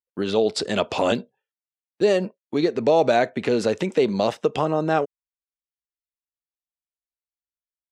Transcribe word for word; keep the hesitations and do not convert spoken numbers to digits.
results in a punt. Then we get the ball back because I think they muffed the punt on that.